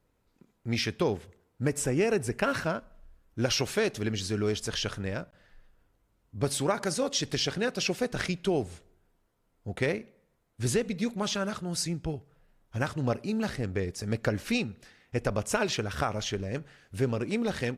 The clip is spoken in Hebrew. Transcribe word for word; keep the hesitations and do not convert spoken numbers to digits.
מי שטוב, מצייר את זה ככה, לשופט ולמי שזה לא יש צריך לשכנע, בצורה כזאת שתשכנע את השופט הכי טוב. אוקיי? וזה בדיוק מה שאנחנו עושים פה. אנחנו מראים לכם בעצם, מקלפים את הבצל של החרה שלהם, ומראים לכם